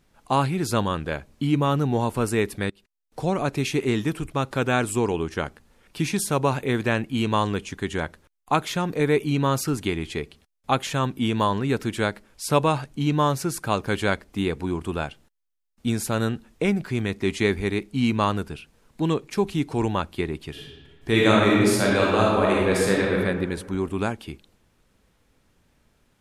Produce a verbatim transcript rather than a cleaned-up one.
Ahir zamanda imanı muhafaza etmek, kor ateşi elde tutmak kadar zor olacak. Kişi sabah evden imanlı çıkacak, akşam eve imansız gelecek, akşam imanlı yatacak, sabah imansız kalkacak diye buyurdular. İnsanın en kıymetli cevheri imanıdır. Bunu çok iyi korumak gerekir. Peygamberimiz sallallahu aleyhi ve sellem Efendimiz buyurdular ki,